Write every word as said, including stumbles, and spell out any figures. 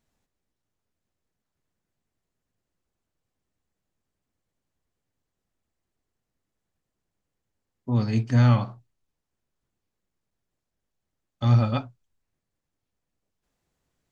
Pô, legal. Aham.